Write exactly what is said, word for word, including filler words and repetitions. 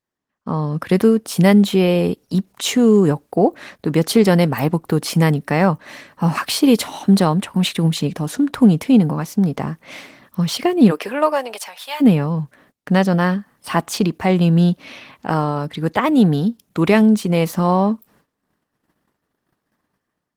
어 그래도 지난주에 입추였고 또 며칠 전에 말복도 지나니까요. 아 확실히 점점 조금씩 조금씩 더 숨통이 트이는 것 같습니다. 어 시간이 이렇게 흘러가는 게 참 희한해요. 그나저나 사칠이팔 님이 어 그리고 따님이 노량진에서